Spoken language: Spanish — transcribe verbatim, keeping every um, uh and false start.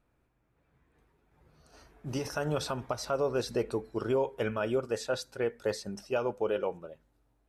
Diez años han pasado desde que ocurrió el mayor desastre presenciado por el hombre.